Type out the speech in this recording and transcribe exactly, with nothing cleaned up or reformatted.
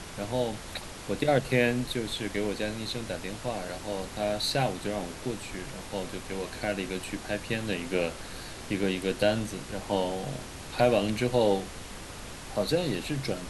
然后我第二天就是给我家庭医生打电话，然后他下午就让我过去，然后就给我开了一个去拍片的一个一个一个单子，然后拍完了之后，好像也是转